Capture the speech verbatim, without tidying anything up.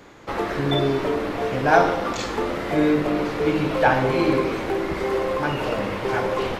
คือเห็นแล้วคือมีจิตใจที่มั่นคงครับ